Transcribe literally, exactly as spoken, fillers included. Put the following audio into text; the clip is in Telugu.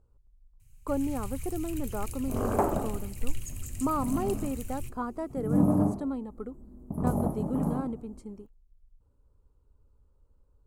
కొన్ని అవసరమైన డాక్యుమెంట్లు లేకపోవడంతో మా అమ్మాయి పేరిట ఖాతా తెరవడం కష్టమైనప్పుడు నాకు దిగులుగా అనిపించింది.